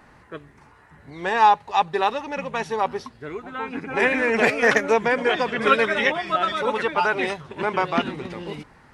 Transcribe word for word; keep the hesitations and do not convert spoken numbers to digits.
मैं आपको आप दिला दोगे मेरे को पैसे वापस? जरूर दिलाएंगे। नहीं नहीं नहीं तो मैं मेरे को अभी मिलने दीजिए, मुझे पता नहीं है, मैं बाद में मिलता हूँ।